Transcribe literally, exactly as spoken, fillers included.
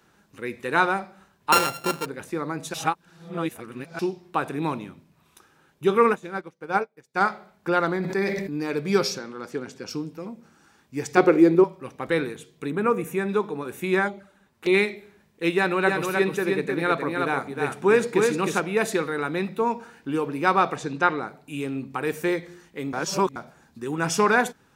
reiterada a las Cortes de Castilla-La Mancha a su patrimonio. Yo creo que la señora Cospedal está claramente nerviosa en relación a este asunto y está perdiendo los papeles. Primero diciendo, como decía, que ella no era, ella consciente, no era consciente de que tenía, de que la, tenía propiedad. la propiedad. Después, Después que si no que sabía si el reglamento le obligaba a presentarla. Y en, parece en caso de unas horas